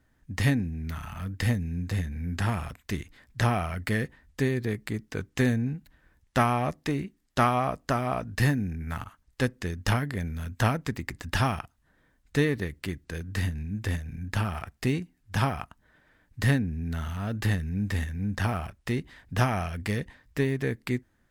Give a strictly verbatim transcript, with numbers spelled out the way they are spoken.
Then na then then da ti da ge te re ki te then da ti da da then na te te da ge na da ti ki te da te re ki te then then da ti da then na then then da ti da ge te re ki